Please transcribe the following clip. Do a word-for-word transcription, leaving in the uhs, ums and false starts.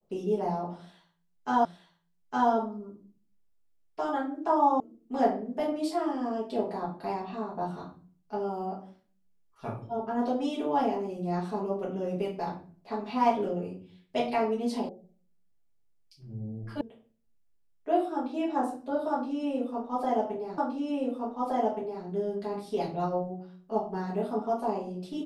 ปีที่แล้วเอ่อตอนนั้นตองเหมือนเป็นวิชาเกี่ยวกับกายภาพอะค่ะเอ่อเอ่อ อนาโตมี ด้วยอะไรอย่างเงี้ยค่ะรวมหมดเลยเป็นแบบทางแพทย์เลยเป็นการวินิจฉัยอืมด้วยความที่ภาษาด้วยความที่ความเข้าใจเราเป็นอย่างความที่ความเข้าใจเราเป็นอย่างหนึ่งการเขียนเราออกมาด้วยความเข้าใจที่